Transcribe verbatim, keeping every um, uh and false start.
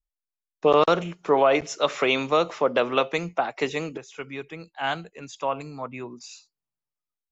Perl provides a framework for developing, packaging, distributing, and installing modules.